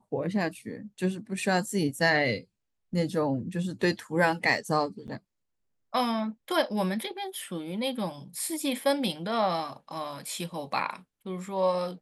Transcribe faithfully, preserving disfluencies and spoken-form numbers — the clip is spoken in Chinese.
活下去，就是不需要自己在那种就是对土壤改造的这样。嗯，对，我们这边属于那种四季分明的呃气候吧，就是说